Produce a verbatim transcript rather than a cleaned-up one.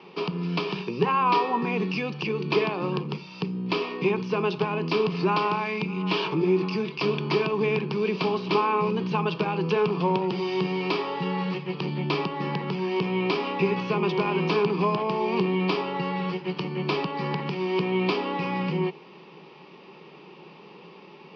Now I made a cute, cute girl. It's so much better to fly. I made a cute, cute girl with a beautiful smile. It's so much better than home. It's so much better than home.